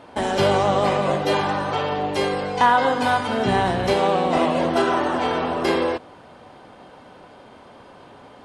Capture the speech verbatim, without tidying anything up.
Out of nothing at all.